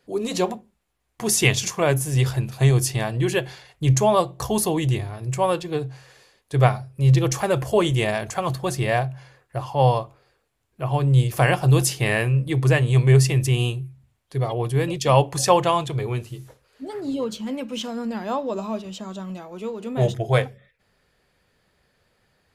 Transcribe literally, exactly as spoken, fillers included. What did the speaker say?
我你只要不不显示出来自己很很有钱啊，你就是你装的抠搜一点啊，你装的这个对吧？你这个穿的破一点，穿个拖鞋，然后然后你反正很多钱又不在，你又没有现金，对吧？我觉得你只要不嚣张就没问题。那你有钱你不嚣张点儿？要我的话我就嚣张点儿，我就我就买我不会。